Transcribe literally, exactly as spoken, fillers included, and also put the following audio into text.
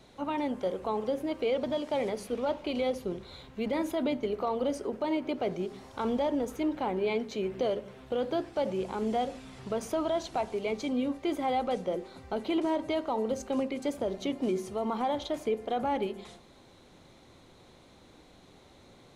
प्रभावानंतर काँग्रेसने फेरबदल करण्यास सुरुवात केली असून विधानसभेतील काँग्रेस उपनेतेपदी आमदार नसीम खान यांची तर प्रतोदपदी आमदार बसवराज पाटील यांची नियुक्ती झाल्याबद्दल अखिल भारतीय काँग्रेस कमिटीचे सरचिटणीस व महाराष्ट्राचे प्रभारी